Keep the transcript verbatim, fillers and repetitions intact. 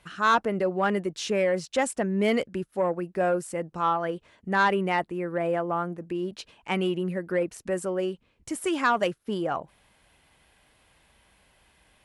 hop into one of the chairs just a minute before we go," said Polly, nodding at the array along the beach and eating her grapes busily, "to see how they feel."